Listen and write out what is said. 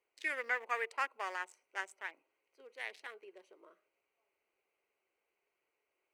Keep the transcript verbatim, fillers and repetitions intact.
Do you remember what we talked about last last time? 住在上帝的什么？